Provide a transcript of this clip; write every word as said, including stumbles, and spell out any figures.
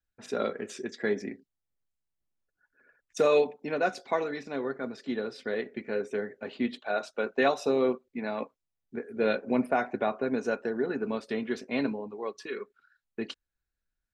So it's it's crazy. So, you know, that's part of the reason I work on mosquitoes, right? Because they're a huge pest, but they also, you know, the, the one fact about them is that they're really the most dangerous animal in the world too. They